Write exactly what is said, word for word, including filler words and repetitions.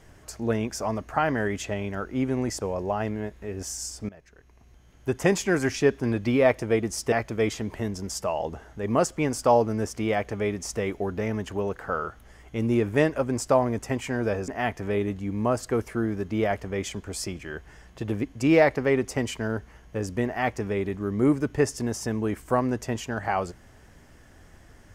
links on the primary chain are evenly so alignment is symmetric. The tensioners are shipped in the deactivated state activation pins installed. They must be installed in this deactivated state or damage will occur. In the event of installing a tensioner that has been activated, you must go through the deactivation procedure. To de deactivate a tensioner that has been activated, remove the piston assembly from the tensioner housing.